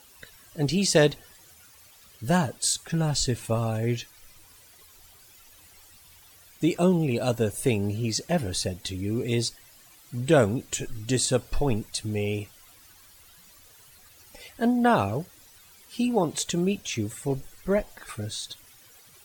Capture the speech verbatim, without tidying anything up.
And he said, "That's classified." The only other thing he's ever said to you is, "Don't disappoint me." And now he wants to meet you for breakfast.